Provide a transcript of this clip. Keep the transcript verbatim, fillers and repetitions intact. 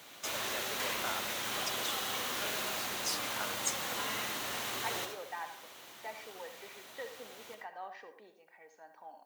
他也有大腿，但是我就是这次明显感到手臂已经开始酸痛了。